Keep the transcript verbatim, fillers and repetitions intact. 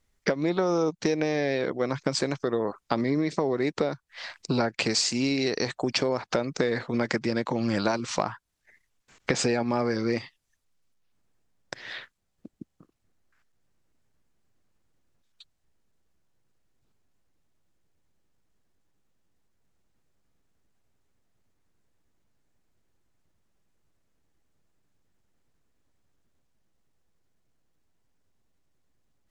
Camilo tiene buenas canciones, pero a mí mi favorita, la que sí escucho bastante, es una que tiene con el Alfa, que se llama Bebé.